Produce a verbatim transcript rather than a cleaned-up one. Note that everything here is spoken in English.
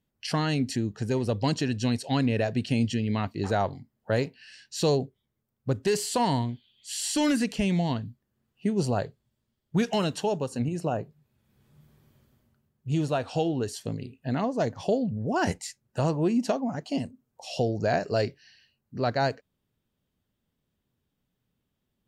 trying to, because there was a bunch of the joints on there that became Junior Mafia's album, right? So, but this song, soon as it came on, he was like, we're on a tour bus, and he's like, he was like, hold this for me. And I was like, hold what? Dog, what are you talking about? I can't hold that. Like, like I,